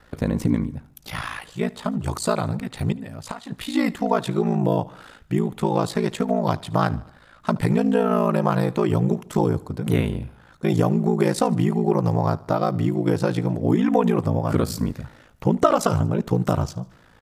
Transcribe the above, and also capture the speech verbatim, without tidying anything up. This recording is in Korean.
되는 셈입니다. 야, 이게 참 역사라는 게 재밌네요. 사실 피지에이 투어가 지금은 뭐 미국 투어가 세계 최고인 것 같지만 한 백 년 전에만 해도 영국 투어였거든요. 예, 예. 영국에서 미국으로 넘어갔다가 미국에서 지금 오일머니로 넘어가는. 그렇습니다. 돈 따라서 가는 거예요. 돈 따라서.